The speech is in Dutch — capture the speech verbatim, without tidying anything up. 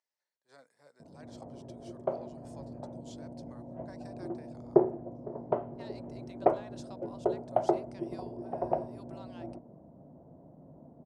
Dus, het leiderschap is natuurlijk een soort allesomvattend concept, maar hoe kijk jij daar tegenaan? Ja, ik, ik denk dat leiderschap als lector zeker heel, uh, heel belangrijk is.